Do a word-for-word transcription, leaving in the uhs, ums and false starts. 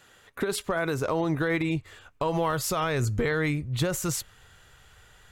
Chris Pratt as Owen Grady. Omar Sy as Barry. Justice